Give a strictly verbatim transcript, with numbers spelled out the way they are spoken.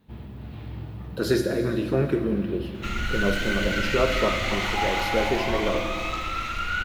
Das ist eigentlich ungewöhnlich, denn aus dem reinen Schlagfach kommt vergleichsweise schnell auf.